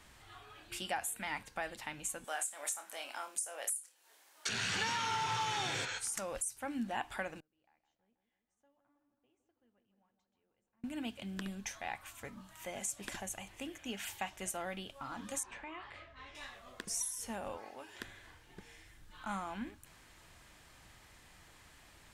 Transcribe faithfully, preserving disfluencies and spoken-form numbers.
he got smacked by the time he said the last note or something. Um, so it's no! So it's from that part of the movie, actually. So um, basically what you want to do is I'm gonna make a new track for this because I think the effect is already on this track. So, um.